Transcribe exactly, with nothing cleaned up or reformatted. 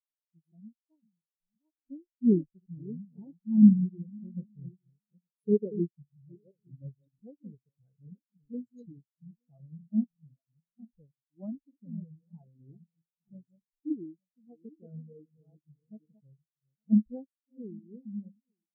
Thank you for calling Alpine Media Services. So that we can help you in the recovery department, please choose the following options. Press one to send inquiries, press two to help us download more technicals, and press three